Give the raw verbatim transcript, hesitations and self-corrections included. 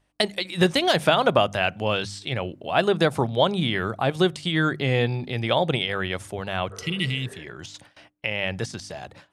And the thing I found about that was, you know, I lived there for one year. I've lived here in in the Albany area for now ten and a half years, and this is sad.